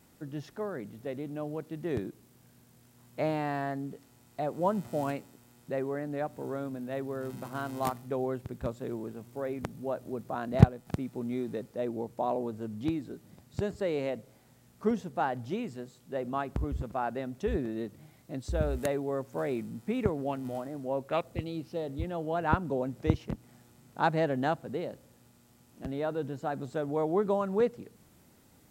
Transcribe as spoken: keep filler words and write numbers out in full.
were discouraged. They didn't know what to do. And at one point, they were in the upper room and they were behind locked doors because they was afraid what would find out if people knew that they were followers of Jesus. Since they had crucified Jesus, they might crucify them too. And so they were afraid. Peter one morning woke up and he said, you know what, I'm going fishing. I've had enough of this. And the other disciples said, well, we're going with you.